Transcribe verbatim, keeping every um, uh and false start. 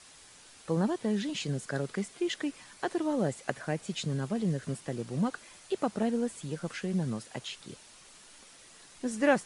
Полноватая женщина с короткой стрижкой оторвалась от хаотично наваленных на столе бумаг и поправила съехавшие на нос очки. «Здравствуйте.